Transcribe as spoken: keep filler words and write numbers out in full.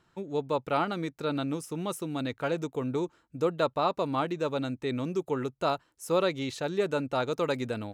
ಒಬ್ಬ ಪ್ರಾಣಮಿತ್ರನನ್ನು ಸುಮ್ಮಸುಮ್ಮನೆ ಕಳೆದುಕೊಂಡು ದೊಡ್ಡ ಪಾಪ ಮಾಡಿದವನಂತೆ ನೊಂದುಕೊಳ್ಳುತ್ತಾ ಸೊರಗಿ ಶಲ್ಯದಂತಾಗ ತೊಡಗಿದನು